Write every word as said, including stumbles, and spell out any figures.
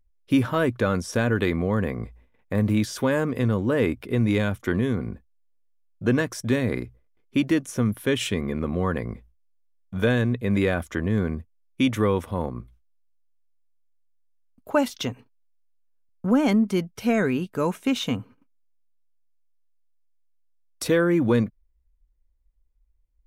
He hiked on Saturday morning, and he swam in a lake in the afternoon. The next day, he did some fishing in the morning. Then, in the afternoon, he drove home. Question: when did Terry go fishing? Terry went